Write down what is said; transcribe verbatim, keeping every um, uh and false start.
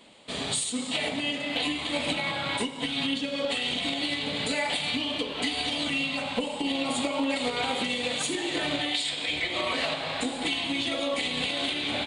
Su che mi dico tutti i giorni luto, pitturina, oppure sbaglio la mia vita. Su che mi tutti i giorni